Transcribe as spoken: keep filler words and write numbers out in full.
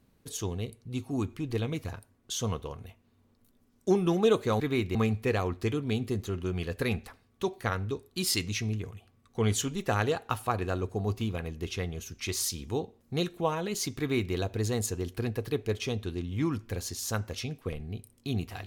persone, di cui più della metà sono donne. Un numero che prevede aumenterà ulteriormente entro il duemilatrenta, toccando i sedici milioni. Con il Sud Italia a fare da locomotiva nel decennio successivo, nel quale si prevede la presenza del trentatré per cento degli ultra sessantacinquenni in Italia.